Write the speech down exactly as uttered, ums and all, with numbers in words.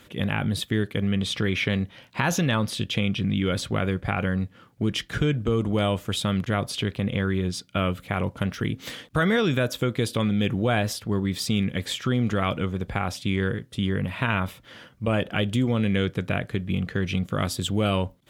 and Atmospheric Administration has announced a change in the U S weather pattern, which could bode well for some drought-stricken areas of cattle country. Primarily, that's focused on the Midwest, where we've seen extreme drought over the past year to year and a half. But I do want to note that that could be encouraging for us as well.